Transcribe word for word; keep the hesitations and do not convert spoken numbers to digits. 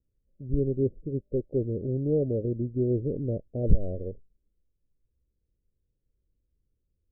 viene descritto come un uomo religioso ma avaro.